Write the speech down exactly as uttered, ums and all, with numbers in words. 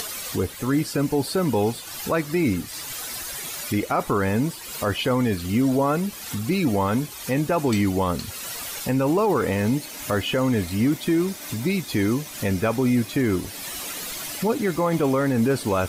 with three simple symbols like these. The upper ends are shown as U one, V one, and W one, and the lower ends are shown as U two, V two, and W two. What you're going to learn in this lesson